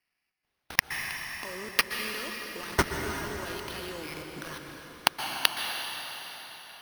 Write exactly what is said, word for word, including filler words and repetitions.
Olutindo lwa nsonga luwayitayo omugga.